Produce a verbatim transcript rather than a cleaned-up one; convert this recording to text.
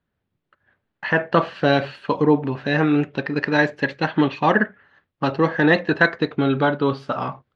حتة في في أوروبا، فاهم؟ أنت كده كده عايز ترتاح من الحر، هتروح هناك تتكتك من البرد والسقعة.